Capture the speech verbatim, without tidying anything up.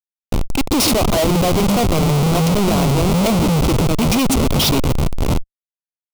Dies vor allem bei den verwendeten Materialien erhebliche Qualitätsunterschiede.